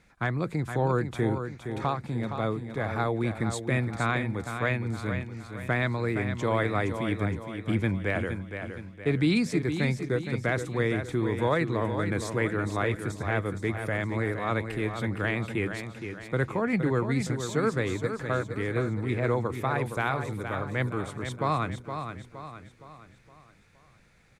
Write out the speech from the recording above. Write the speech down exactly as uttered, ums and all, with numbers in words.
I'm looking forward, I'm looking forward to, to talking about, about uh, how we can how spend we can time spend with time friends with and family, family and enjoy life even, life even better. Even better. It'd be easy It'd to be think easy that the best that way to avoid loneliness later in life is to have a big family, a lot of kids and grandkids. But according to a recent survey that CARP did, and we had over five thousand of our members respond,